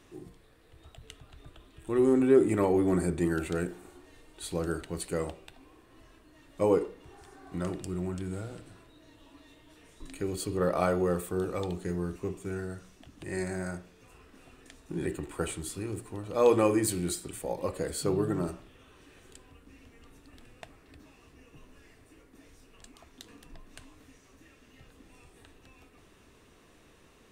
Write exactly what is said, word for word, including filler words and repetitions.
What do we want to do? You know what? We want to hit dingers, right? Slugger. Let's go. Oh, wait. No, we don't want to do that. Okay, let's look at our eyewear first. Oh, okay, we're equipped there. Yeah. We need a compression sleeve, of course. Oh, no, these are just the default. Okay, so we're going to...